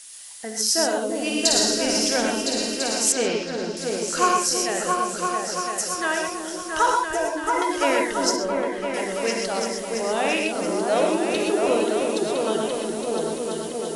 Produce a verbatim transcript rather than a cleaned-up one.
And so he took his drum, stick, cocktail, snipe, pop, and an air pistol, and went off quite alone.